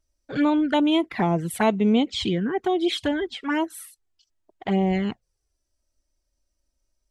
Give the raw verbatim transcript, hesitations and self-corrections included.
Não da minha casa, sabe? Minha tia. Não é tão distante, mas é,